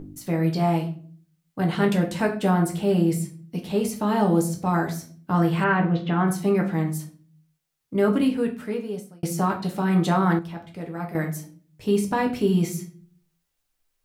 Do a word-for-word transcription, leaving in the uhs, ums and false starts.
this very day. When Hunter took John's case, the case file was sparse. All he had was John's fingerprints. Nobody who had previously sought to find John kept good records. Piece by piece,